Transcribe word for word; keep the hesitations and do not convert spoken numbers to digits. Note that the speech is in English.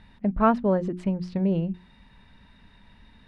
impossible as it seems to me.